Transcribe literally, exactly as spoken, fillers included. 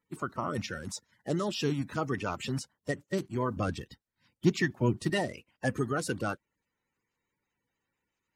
for car insurance, and they'll show you coverage options that fit your budget. Get your quote today at Progressive dot com.